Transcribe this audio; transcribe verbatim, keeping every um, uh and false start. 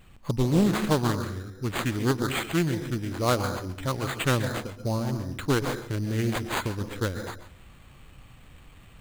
A balloon is hovering here, which see the river streaming through these islands in countless channels that wind and twist in a maze of silver threads.